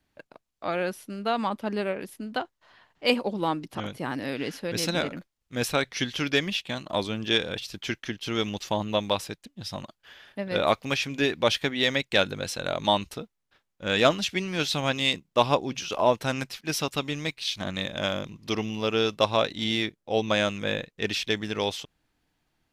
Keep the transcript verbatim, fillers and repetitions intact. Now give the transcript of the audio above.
arasında, mantarlar arasında eh olan bir Evet. tat yani, öyle Mesela söyleyebilirim. mesela kültür demişken az önce e, işte Türk kültürü ve mutfağından bahsettim ya sana. E, Evet. aklıma şimdi başka bir yemek geldi, mesela mantı. E, yanlış bilmiyorsam hani daha ucuz alternatifle satabilmek için, hani e, durumları daha iyi olmayan ve erişilebilir olsun